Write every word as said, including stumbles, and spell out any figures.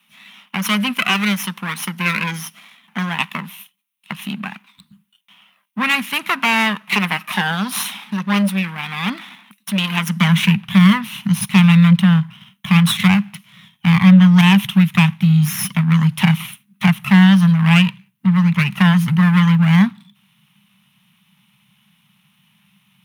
And so I think the evidence supports that there is a lack of, of feedback. When I think about kind of our calls, the ones we run on, to me it has a bell-shaped curve. This is kind of my mental construct. Uh, on the left, we've got these uh, really tough, tough calls. On the right, the really great calls that go really well.